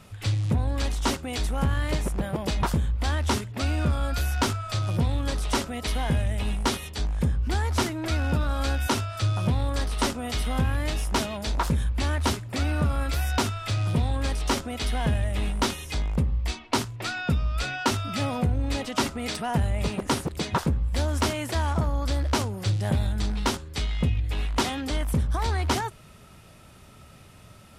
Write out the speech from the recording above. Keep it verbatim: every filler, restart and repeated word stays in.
Won't let you trick me twice, no. Might trick me once. I won't let you trick me twice. Might trick me once. I won't let you trick me twice, no. Might trick me once. I won't let you trick me twice. Don't let you trick me twice. Those days are old and overdone. And it's only 'cause